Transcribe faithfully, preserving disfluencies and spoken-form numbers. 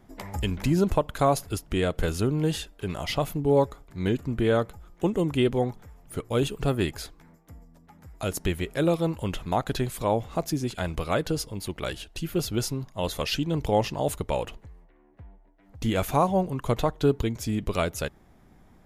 In diesem Podcast ist Bea persönlich in Aschaffenburg, Miltenberg und Umgebung für euch unterwegs. Als BWLerin und Marketingfrau hat sie sich ein breites und zugleich tiefes Wissen aus verschiedenen Branchen aufgebaut. Die Erfahrung und Kontakte bringt sie bereits seit